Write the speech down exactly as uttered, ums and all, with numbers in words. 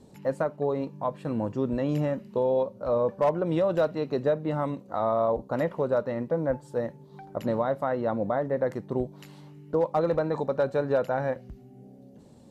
ऐसा कोई ऑप्शन मौजूद नहीं है। तो प्रॉब्लम ये हो जाती है कि जब भी हम कनेक्ट हो जाते हैं इंटरनेट से अपने वाईफाई या मोबाइल डेटा के थ्रू, तो अगले बंदे को पता चल जाता है